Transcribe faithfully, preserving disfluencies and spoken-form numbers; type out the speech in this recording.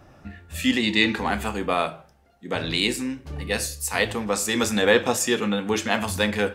Viele Ideen kommen einfach über, über Lesen, I guess, Zeitung, was sehen, was in der Welt passiert und dann, wo ich mir einfach so denke,